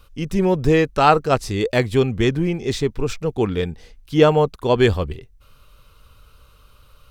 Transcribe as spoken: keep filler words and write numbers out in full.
ইতিমধ্যে তার কাছে একজন বেদুঈন এসে প্রশ্ন করলেন, কিয়ামত কবে হবে